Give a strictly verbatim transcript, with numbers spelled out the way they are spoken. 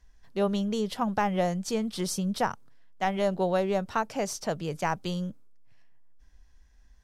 刘明利创办人兼执行长，担任国卫院 Podcast 特别嘉宾。